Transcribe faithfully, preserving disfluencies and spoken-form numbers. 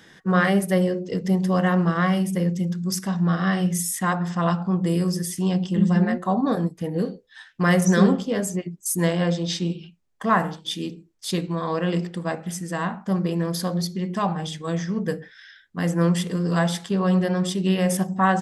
Mas daí eu, eu tento orar mais, daí eu tento buscar mais, sabe, falar com Deus, assim, aquilo vai me Uhum. acalmando, entendeu? Mas não Sim. que às vezes, né, a gente, claro, a gente chega uma hora ali que tu vai precisar, também não só do espiritual, mas de uma ajuda, mas não, eu acho que eu ainda não cheguei a essa fase